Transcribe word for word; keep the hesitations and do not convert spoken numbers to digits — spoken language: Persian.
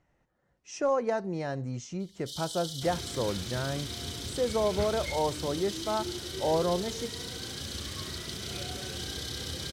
شاید میاندیشید که پس از ده سال جنگ سزاوار آسایش و آرامش